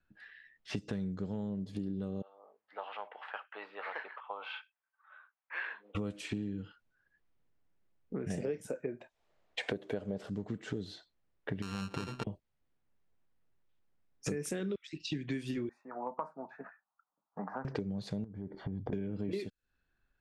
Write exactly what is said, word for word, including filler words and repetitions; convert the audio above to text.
Si t'as une grande villa, de l'argent pour faire plaisir à tes proches, une voiture, Ouais, c'est vrai ouais, que ça aide. tu peux te permettre beaucoup de choses que les gens ne peuvent pas. C'est, Donc, c'est un objectif de vie aussi, on va pas se mentir. exactement, c'est un objectif de Et réussir.